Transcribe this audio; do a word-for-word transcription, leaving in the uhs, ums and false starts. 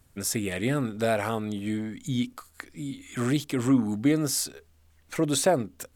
serien där han ju i, i Rick Rubins producent